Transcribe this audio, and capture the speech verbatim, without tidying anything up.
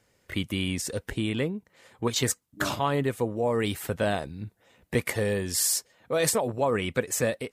P D's appealing, which is kind of a worry for them because, well, it's not a worry, but it's a, it,